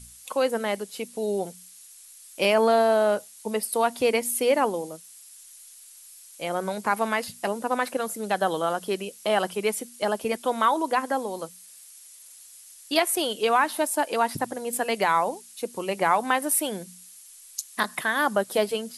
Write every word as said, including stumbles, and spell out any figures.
coisa, né, do tipo, ela começou a querer ser a Lola. Ela não tava mais, ela não tava mais querendo se vingar da Lola, ela queria, ela queria se, ela queria tomar o lugar da Lola. E assim, eu acho essa, eu acho essa premissa legal, tipo, legal, mas assim, acaba que a gente,